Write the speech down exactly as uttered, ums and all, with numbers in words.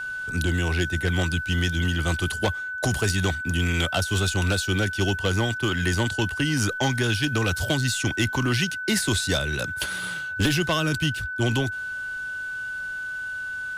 Demiurger est également depuis mai deux mille vingt-trois coprésident d'une association nationale qui représente les entreprises engagées dans la transition écologique et sociale. Les Jeux paralympiques ont donc